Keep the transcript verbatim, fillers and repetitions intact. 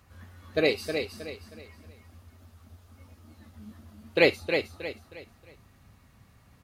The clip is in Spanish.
tres, tres, tres, tres, tres, tres, tres, tres, tres.